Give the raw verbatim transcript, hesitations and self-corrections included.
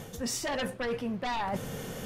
The set of Breaking Bad.